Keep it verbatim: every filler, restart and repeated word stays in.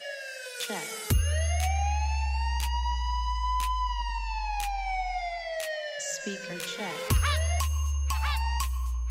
Check. Speaker check.